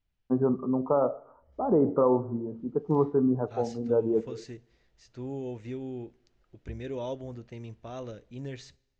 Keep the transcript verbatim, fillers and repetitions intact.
mas eu nunca parei pra ouvir. Assim, o que é que você me Ah, se tu recomendaria? fosse. Se tu ouviu o, o primeiro álbum do Tame Impala, Inner